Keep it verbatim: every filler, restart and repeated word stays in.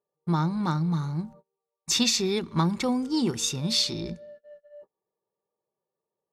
忙忙忙，其实忙中亦有闲时。